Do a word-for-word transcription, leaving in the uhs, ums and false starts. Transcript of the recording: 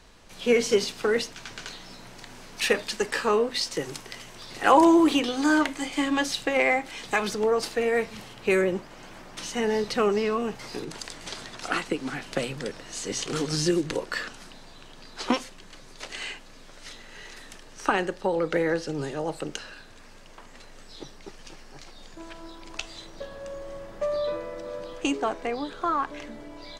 Here's his first trip to the coast, and oh, he loved the Hemisphere. That was the World's Fair here in San Antonio. And I think my favorite is this little zoo book. Find the polar bears and the elephant. He thought they were hot.